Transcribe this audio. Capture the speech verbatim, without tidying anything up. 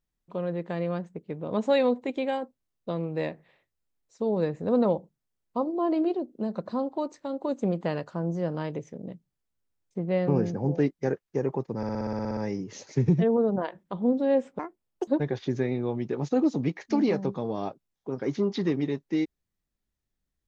この時間ありましたけど、まあそういう目的があったんで、そうですね。でもでも、あんまり見る、なんか観光地観光地みたいな感じじゃないですよね。自そうですね。本然と、当にやる、やることないですやね。ることない。あ、本当ですか？なんか自然を見て、まあ、それこそビクトリアとうんうん。かは、なんか一日で見れて、